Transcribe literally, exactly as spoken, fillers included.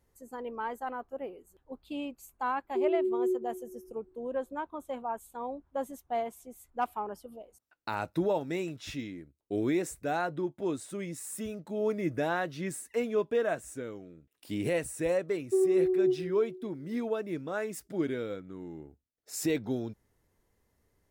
esses animais à natureza, o que destaca a relevância dessas estruturas na conservação das espécies da fauna silvestre. Atualmente, o estado possui cinco unidades em operação, que recebem cerca de oito mil animais por ano. Segundo